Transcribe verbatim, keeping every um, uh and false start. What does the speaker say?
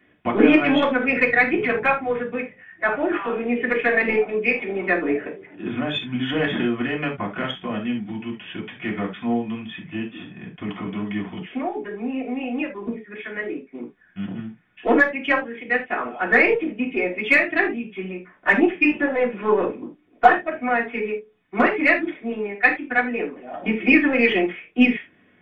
Пока ну, если они... можно выехать родителям, как может быть такое, чтобы несовершеннолетним детям нельзя выехать? Значит, в ближайшее время пока что они будут все-таки, как Сноуден, сидеть только в других условиях. Сноуден не, не, не был несовершеннолетним. Угу. Он отвечал за себя сам. А за этих детей отвечают родители. Они вписаны в паспорт матери. Мать рядом с ними. Какие проблемы? Безвизовый режим. Из